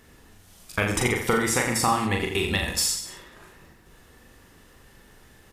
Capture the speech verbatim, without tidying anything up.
I had to take a thirty second song and make it eight minutes.